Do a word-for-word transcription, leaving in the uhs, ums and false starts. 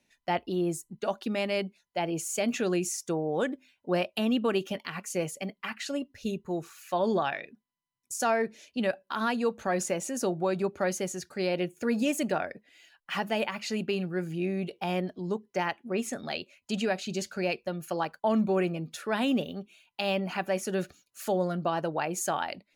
that is documented, that is centrally stored, where anybody can access and actually people follow. So, you know, are your processes or were your processes created three years ago? Have they actually been reviewed and looked at recently? Did you actually just create them for like onboarding and training? And have they sort of fallen by the wayside?